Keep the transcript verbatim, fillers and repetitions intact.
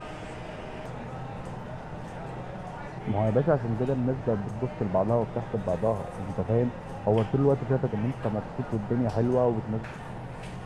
ما هو يا باشا عشان كده الناس بقت بتبص لبعضها وبتحسب بعضها، انت فاهم؟ هو طول الوقت شايفك ان انت مبسوط والدنيا حلوه وبتنزل